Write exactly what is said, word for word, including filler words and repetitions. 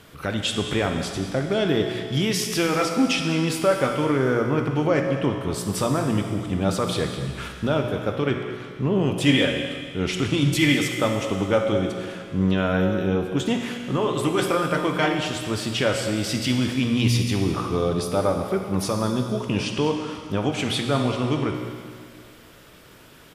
количество пряностей и так далее. Есть раскрученные места, которые, ну, это бывает не только с национальными кухнями, а со всякими, да, которые, ну, теряют, что ли, интерес к тому, чтобы готовить вкуснее. Но, с другой стороны, такое количество сейчас и сетевых, и не сетевых ресторанов, это национальной кухни, что, в общем, всегда можно выбрать